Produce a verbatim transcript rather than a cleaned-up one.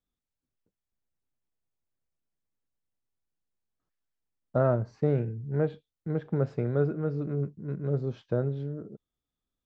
Ah, sim, mas, mas como assim? Mas, mas, mas os stands.